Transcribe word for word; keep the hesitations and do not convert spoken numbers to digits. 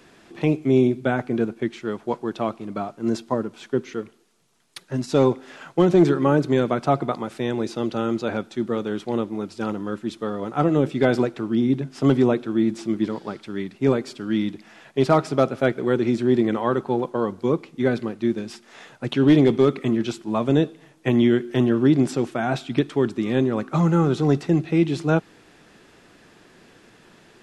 paint me back into the picture of what we're talking about in this part of Scripture. And so one of the things it reminds me of, I talk about my family sometimes. I have two brothers. One of them lives down in Murfreesboro. And I don't know if you guys like to read. Some of you like to read. Some of you don't like to read. He likes to read. And he talks about the fact that whether he's reading an article or a book, you guys might do this. Like you're reading a book and you're just loving it. And you're, and you're reading so fast, you get towards the end, you're like, oh no, there's only ten pages left.